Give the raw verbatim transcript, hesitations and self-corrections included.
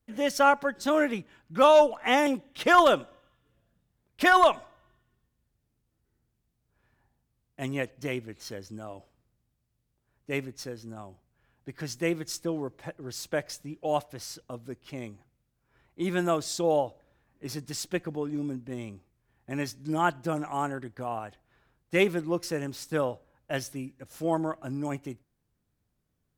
this opportunity. Go and kill him. Kill him. And yet David says no. David says no. Because David still rep- respects the office of the king. Even though Saul is a despicable human being and has not done honor to God, David looks at him still as the former anointed